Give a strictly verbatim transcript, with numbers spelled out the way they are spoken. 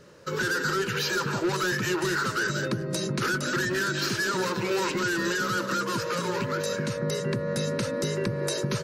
Перекрыть все входы и выходы. Предпринять все возможные меры предосторожности.